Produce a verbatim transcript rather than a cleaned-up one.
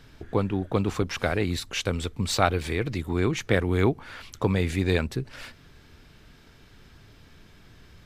Quando, quando o foi buscar, é isso que estamos a começar a ver, digo eu, espero eu, como é evidente.